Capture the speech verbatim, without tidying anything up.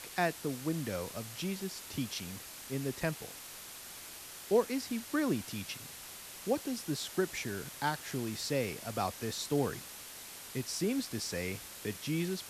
at the window of Jesus' teaching in the temple? Or is he really teaching? What does the scripture actually say about this story? It seems to say that Jesus